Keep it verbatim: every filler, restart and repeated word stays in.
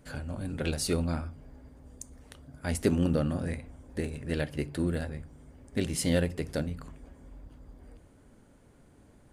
¿no? En relación a, a este mundo, ¿no? de, de, de la arquitectura, de, del diseño arquitectónico.